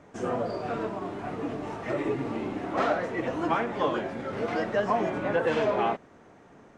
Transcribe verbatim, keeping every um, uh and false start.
It's mind blowing. It doesn't.